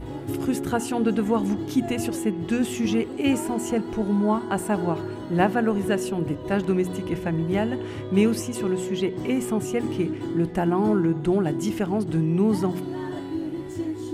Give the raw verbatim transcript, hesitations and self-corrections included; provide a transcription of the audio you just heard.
Frustration de devoir vous quitter sur ces deux sujets essentiels pour moi, à savoir la valorisation des tâches domestiques et familiales, mais aussi sur le sujet essentiel qui est le talent, le don, la différence de nos enfants.